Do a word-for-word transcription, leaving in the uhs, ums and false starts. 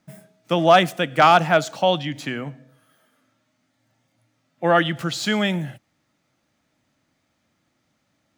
the life that God has called you to? Or are you pursuing